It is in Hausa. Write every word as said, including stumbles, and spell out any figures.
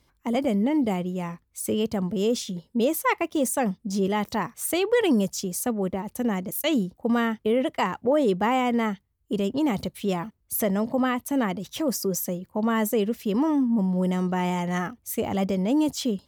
Aladen nan dariya sai ya tambaye shi, me yasa kake son jelata? Sai birin ya ce, saboda tana da tsayi kuma in riƙa ɓoye bayana idan ina tafiya. Sannan kuma tana da kyau sosai kuma zai rufe min mummunan bayana. Sai aladen nan ya ce,